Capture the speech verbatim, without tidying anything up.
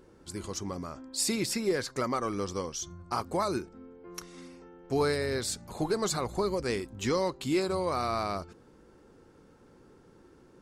dijo su mamá. Sí, sí, exclamaron los dos. ¿A cuál? Pues juguemos al juego de yo quiero a...